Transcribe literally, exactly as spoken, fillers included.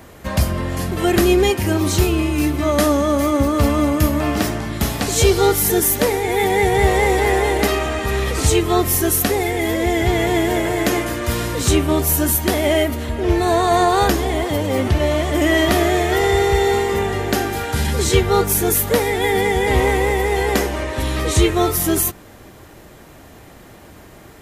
Върни ме към живот, живот с теб, живот с теб, живот с теб на небе. Живот с теб, живот с